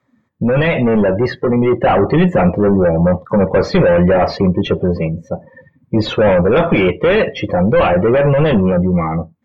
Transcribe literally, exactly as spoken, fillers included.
Non è nella disponibilità utilizzante dell'uomo, come qualsivoglia la semplice presenza. Il suono della quiete, citando Heidegger, non è nulla di umano.